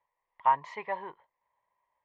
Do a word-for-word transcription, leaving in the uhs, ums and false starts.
Brandsikkerhed